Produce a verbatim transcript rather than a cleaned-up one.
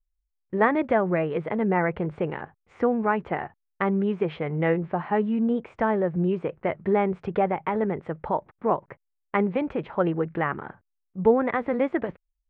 Lana Del Rey is an American singer, songwriter, and musician known for her unique style of music that blends together elements of pop, rock, and vintage Hollywood glamour. Born as Elizabeth